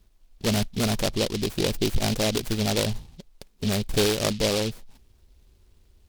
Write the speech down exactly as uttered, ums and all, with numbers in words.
when I when I copy up with this U S B sound card, which is another, you know, two odd dollars.